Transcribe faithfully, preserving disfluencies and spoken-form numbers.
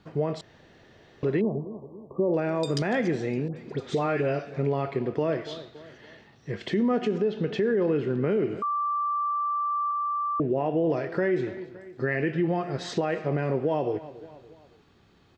once it in to allow the magazine to slide up and lock into place. If too much of this material is removed, it will wobble like crazy. Granted, you want a slight amount of wobble.